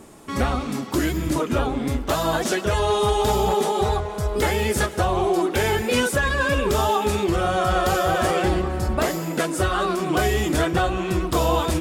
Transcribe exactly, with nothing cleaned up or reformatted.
Nam quyết một lòng ta tranh đấu, lấy giặc tàu đêm yêu dấu ngông ngời, bánh đàn giang mấy ngàn năm còn